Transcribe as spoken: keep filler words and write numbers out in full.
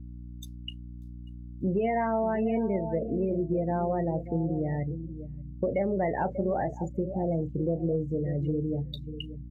Gerawa yande zaɓɓere gerawa lafindi yare ko ɗemgal Afro Assistic Talent nder lesdi Nigeria.